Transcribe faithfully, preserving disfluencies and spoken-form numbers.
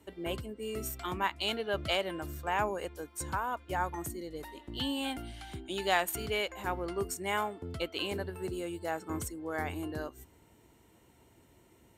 making this. Um, I ended up adding the flower at the top. Y'all gonna see that at the end, and you guys see that how it looks now. At the end of the video, you guys gonna see where I end up